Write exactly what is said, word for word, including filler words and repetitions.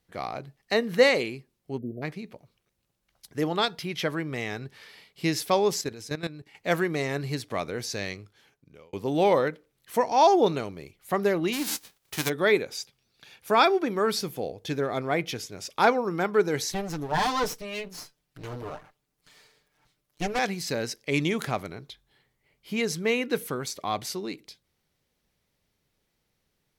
God, and they will be my people. They will not teach every man his fellow citizen and every man his brother, saying, Know the Lord, for all will know me, from their least to their greatest. For I will be merciful to their unrighteousness. I will remember their sins and lawless deeds no more. In that he says, a new covenant, he has made the first obsolete.